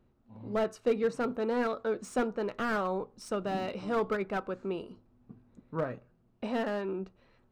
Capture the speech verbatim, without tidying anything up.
let's figure something out, something out so that he'll break up with me. Right. And